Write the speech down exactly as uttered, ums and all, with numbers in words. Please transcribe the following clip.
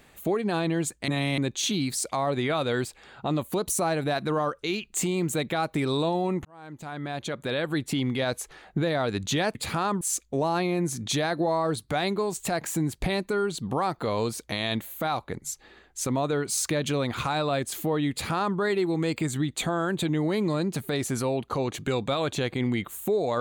forty-niners and the Chiefs are the others. On the flip side of that, there are eight teams that got the lone primetime matchup that every team gets. They are the Jets, Toms, Lions, Jaguars, Bengals, Texans, Panthers, Broncos, and Falcons. Some other scheduling highlights for you. Tom Brady will make his return to New England to face his old coach Bill Belichick in week four.